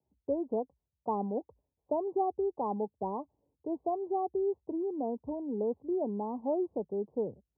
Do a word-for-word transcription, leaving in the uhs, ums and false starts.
तेजक કામુક, સમજાતિ કામુકતા કે સમજાતિ સ્ત્રી મૈથુન લેસ્બિયનમાં હોઈ શકે છે.